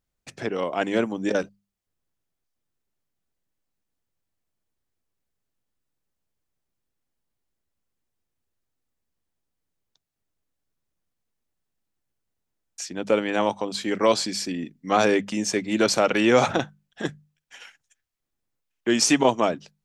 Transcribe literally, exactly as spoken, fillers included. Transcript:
pero a nivel mundial. Si no terminamos con cirrosis y más de quince kilos arriba, lo hicimos mal.